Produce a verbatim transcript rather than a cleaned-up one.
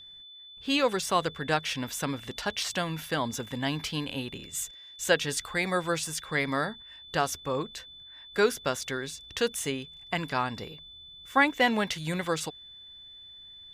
He oversaw the production of some of the touchstone films of the nineteen eighties, such as Kramer versus Kramer, Das Boot, Ghostbusters, Tootsie, and Gandhi. Frank then went to Universal